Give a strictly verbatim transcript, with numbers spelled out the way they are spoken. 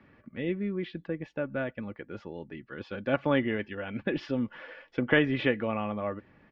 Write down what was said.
maybe we should take a step back and look at this a little deeper. So I definitely agree with you, Ren. There's some some crazy shit going on in the orbit.